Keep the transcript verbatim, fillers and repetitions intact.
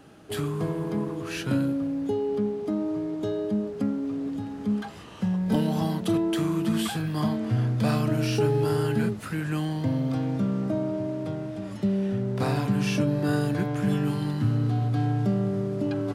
touche. On rentre tout doucement par le chemin le plus long, par le chemin le plus long.